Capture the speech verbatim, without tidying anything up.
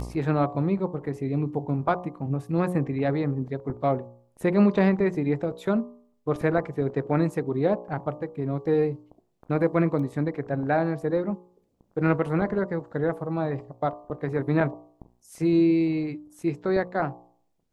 si eso no va conmigo porque sería muy poco empático, no, no me sentiría bien, me sentiría culpable. Sé que mucha gente decidiría esta opción por ser la que te, te pone en seguridad, aparte que no te, no te pone en condición de que te laven el cerebro, pero en la persona creo que buscaría la forma de escapar, porque si al final, si, si estoy acá